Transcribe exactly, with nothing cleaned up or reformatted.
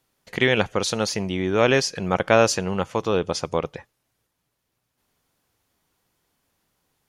Describen las personas individuales enmarcadas en una foto de pasaporte.